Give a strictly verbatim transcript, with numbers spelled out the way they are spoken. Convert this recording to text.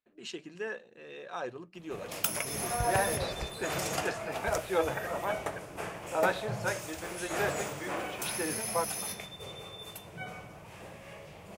Bir şekilde e, ayrılıp gidiyorlar. Yani destekle atıyorlar ama savaşırsak, birbirimize girersek büyük güç işlerimizin farklı.